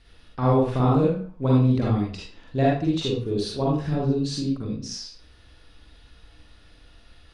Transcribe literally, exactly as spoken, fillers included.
Our Father, when he died, left each of us one thousand sequins.